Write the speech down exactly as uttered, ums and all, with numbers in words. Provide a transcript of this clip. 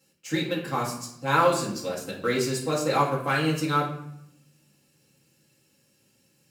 Treatment costs thousands less than braces, plus they offer financing on